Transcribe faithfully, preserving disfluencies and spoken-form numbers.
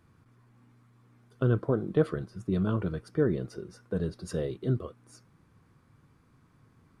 An important difference is the amount of experiences, that is to say, inputs.